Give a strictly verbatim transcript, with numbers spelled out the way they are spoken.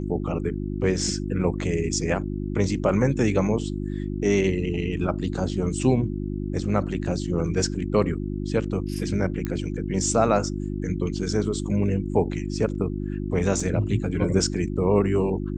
enfocar de, pues, en lo que sea. Principalmente, digamos, eh, la aplicación Zoom es una aplicación de escritorio, ¿cierto? Es una aplicación que tú instalas, entonces eso es como un enfoque, ¿cierto? Puedes hacer aplicaciones de escritorio,